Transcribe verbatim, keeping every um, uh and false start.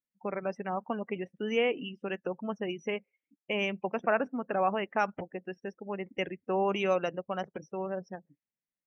correlacionado con lo que yo estudié y sobre todo, como se dice, eh, en pocas palabras, como trabajo de campo, que tú estés como en el territorio, hablando con las personas, o sea,